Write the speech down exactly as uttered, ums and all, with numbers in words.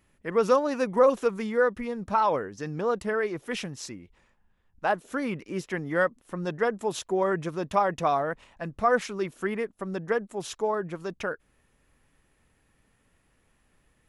It was only the growth of the European powers in military efficiency that freed Eastern Europe from the dreadful scourge of the Tartar and partially freed it from the dreadful scourge of the Turk.